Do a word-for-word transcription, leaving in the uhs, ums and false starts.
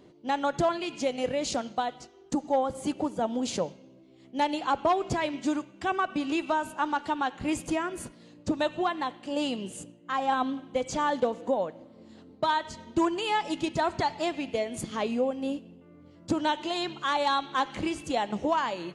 Na not only generation but tuko siku za mwisho. Na ni about time juru kama believers ama kama Christians tumekuwa na claims, I am the child of God. But dunia ikitafuta evidence hayoni. Tuna claim I am a Christian. Why?